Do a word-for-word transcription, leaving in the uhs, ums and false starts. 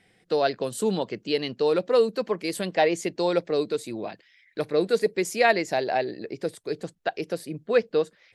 al consumo que tienen todos los productos, porque eso encarece todos los productos igual. Los productos especiales, al, al, estos, estos, estos impuestos,